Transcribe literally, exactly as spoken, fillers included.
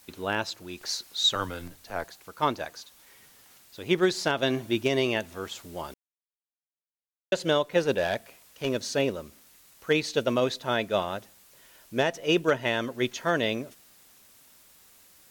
last week's sermon text for context. So Hebrews seven, beginning at verse one. This Melchizedek, king of Salem, priest of the Most High God, met Abraham returning